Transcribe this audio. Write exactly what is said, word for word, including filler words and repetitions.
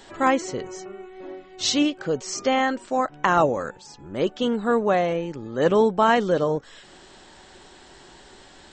prices. She could stand for hours, making her way little by little